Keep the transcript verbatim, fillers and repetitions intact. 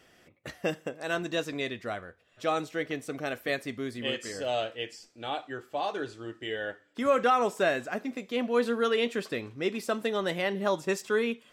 And I'm the designated driver. John's drinking some kind of fancy boozy root it's, beer. Uh, it's not your father's root beer. Hugh O'Donnell says, I think that Game Boys are really interesting. Maybe something on the handheld's history.